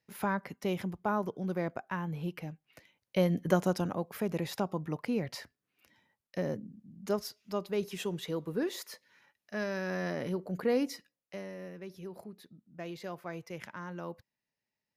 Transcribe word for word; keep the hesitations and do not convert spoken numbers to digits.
vaak tegen bepaalde onderwerpen aanhikken en dat dat dan ook verdere stappen blokkeert. Eh, dat, dat weet je soms heel bewust, eh, heel concreet. eh, weet je heel goed bij jezelf waar je tegenaan loopt.